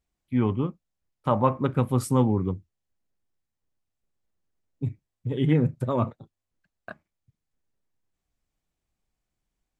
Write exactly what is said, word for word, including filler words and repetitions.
diyordu. Tabakla kafasına vurdum. İyi mi? Tamam.